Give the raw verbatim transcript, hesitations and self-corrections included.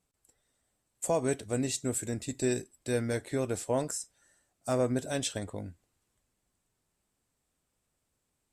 Vorbild war nicht nur für den Titel der Mercure de France, aber mit Einschränkungen.